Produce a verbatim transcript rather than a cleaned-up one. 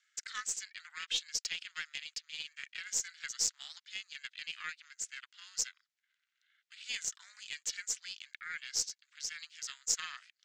This constant interruption is taken by many to mean that Edison has a small opinion of any arguments that oppose him, but he is only intensely in earnest in presenting his own side.